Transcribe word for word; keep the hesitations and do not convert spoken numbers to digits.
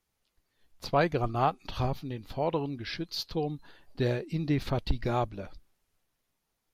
Zwei Granaten trafen den vorderen Geschützturm der "Indefatigable".